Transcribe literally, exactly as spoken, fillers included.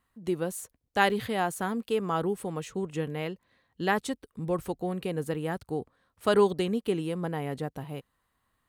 دیوس تاریخ آسام کے معروف و مشہور جرنیل لاچت بوڑفوکن کے نظریات کو فروغ دینے کے لیے منایا جاتا ہے۔